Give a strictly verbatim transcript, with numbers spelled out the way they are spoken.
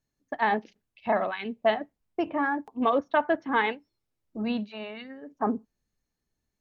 as Caroline said, because most of the time we do some